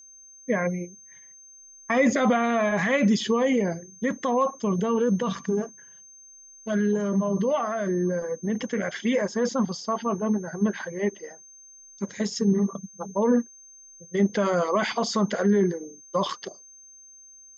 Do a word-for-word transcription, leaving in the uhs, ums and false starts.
يعني عايز ابقى هادي شويه. ليه التوتر ده وليه الضغط ده؟ فالموضوع ال- ان انت تبقى فري اساسا في السفر ده من اهم الحاجات يعني. انت تحس ان انت حر، ان انت رايح اصلا تقلل الضغط